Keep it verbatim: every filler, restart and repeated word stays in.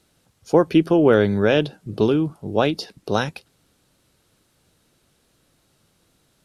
Four people wearing red, blue, white, black